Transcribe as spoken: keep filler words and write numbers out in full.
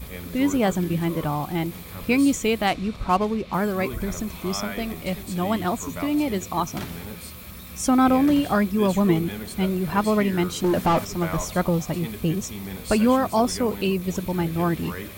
enthusiasm behind it all, and hearing you say that you probably are the right person to do something if no one else is doing it is awesome. So not only are you a woman, and you have already mentioned about some of the struggles that you face, but you're also a visible minority,